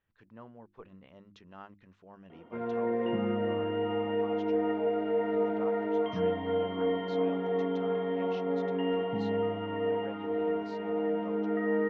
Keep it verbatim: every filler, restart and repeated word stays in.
could no more put an end to nonconformity by tolerating the posture than the doctors of Trent could have reconciled the two tyrant nations to the papacy by regulating the sale of indulgence.